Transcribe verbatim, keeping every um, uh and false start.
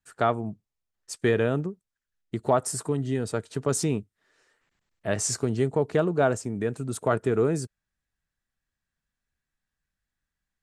ficavam esperando e quatro se escondiam. Só que, tipo assim, elas se escondiam em qualquer lugar, assim, dentro dos quarteirões.